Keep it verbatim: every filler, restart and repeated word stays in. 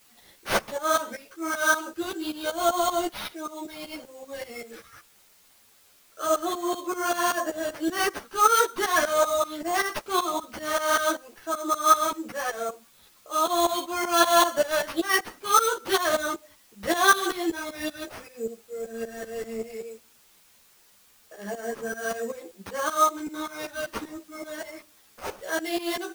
Every crown, good Lord, show me the way. Oh, brothers, let's go down, let's go down, come on down. Oh, brothers, let's go down, down in the river to pray. As I went down in the river to pray, standing in a